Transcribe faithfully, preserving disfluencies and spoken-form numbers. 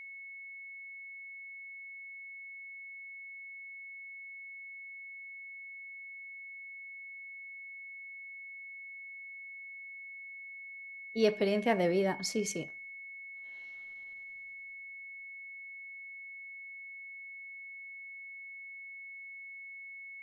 Y experiencias de vida, sí, sí.